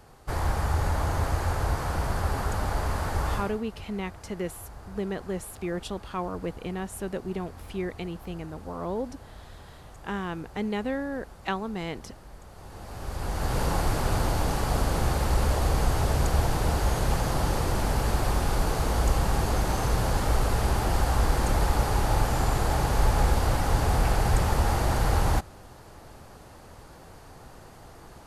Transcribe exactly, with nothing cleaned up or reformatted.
How do we connect to this limitless spiritual power within us so that we don't fear anything in the world? Um, another element